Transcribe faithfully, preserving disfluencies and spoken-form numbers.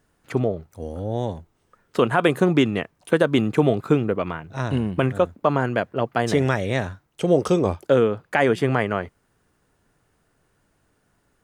ชั่วโมงโอ้ส่วนถ้าเป็นเครื่องบินเนี่ยก็จะบินชั่วโมงครึ่งโดยประมาณมันก็ประมาณแบบเราไปเชียงใหม่อ่ะชั่วโมงครึ่งเหรอเออไกลกว่าเชียงใหม่หน่อย